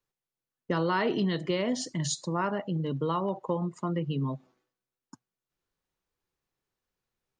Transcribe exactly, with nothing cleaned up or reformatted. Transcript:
Hja lei yn it gers en stoarde yn de blauwe kom fan de himel.